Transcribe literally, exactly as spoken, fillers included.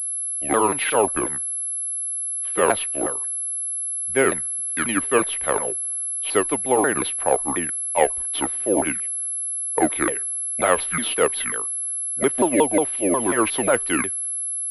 Blur and sharpen. Fast blur. Then, in the effects panel, set the blurriness property up to forty. Okay, last few steps here. With the logo floor layer selected,